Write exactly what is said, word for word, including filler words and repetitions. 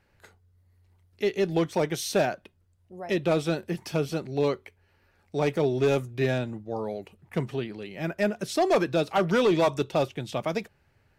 it, it looks like a set. Right. It doesn't, it doesn't look like a lived in world completely. And, and some of it does. I really love the Tusken stuff. I think